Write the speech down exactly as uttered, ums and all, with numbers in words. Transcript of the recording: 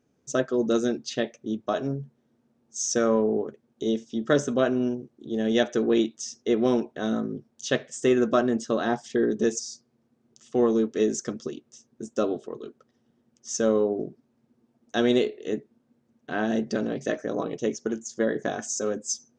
cycle doesn't check the button. So if you press the button, you know, you have to wait. It won't um, check the state of the button until after this for loop is complete, this double for loop. So, I mean, it, it I don't know exactly how long it takes, but it's very fast. So it's